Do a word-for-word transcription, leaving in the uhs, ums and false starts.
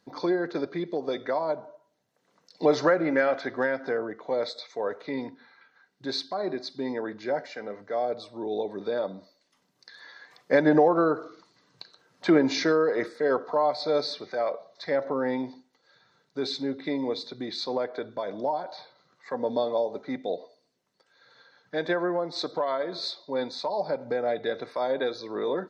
clear to the people that God was ready now to grant their request for a king, despite its being a rejection of God's rule over them. And in order to ensure a fair process without tampering, this new king was to be selected by lot from among all the people. And to everyone's surprise, when Saul had been identified as the ruler,